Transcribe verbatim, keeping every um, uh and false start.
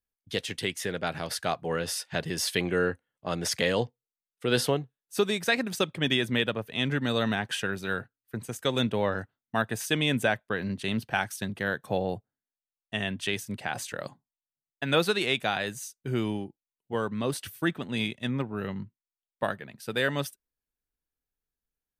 get your takes in about how Scott Boras had his finger on the scale for this one. So the executive subcommittee is made up of Andrew Miller, Max Scherzer, Francisco Lindor, Marcus Semien, Zach Britton, James Paxton, Garrett Cole, and Jason Castro. And those are the eight guys who were most frequently in the room bargaining. So they are most